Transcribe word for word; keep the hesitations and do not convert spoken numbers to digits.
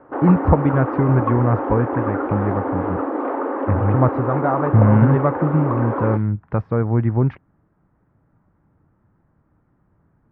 in Kombination mit Jonas Bolzewek von Leverkusen. Wir haben schon mal zusammengearbeitet mhm. auch in Leverkusen und ähm, das soll wohl die Wunsch